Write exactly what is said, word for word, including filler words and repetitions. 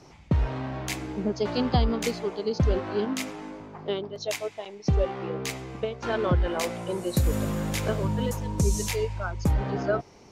The check-in time of this hotel is twelve p m and the checkout time is twelve p m Pets are not allowed in this hotel. The hotel accepts major credit cards and reserves